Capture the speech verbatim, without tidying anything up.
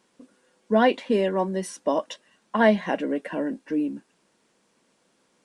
Right here on this spot, I had a recurrent dream.